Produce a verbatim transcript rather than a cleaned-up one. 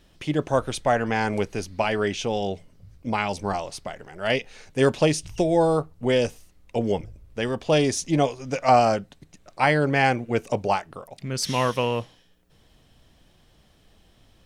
Peter Parker Spider-Man with this biracial Miles Morales Spider-Man, right? They replaced Thor with a woman. They replaced, you know, the, uh, Iron Man with a black girl. Miss Marvel.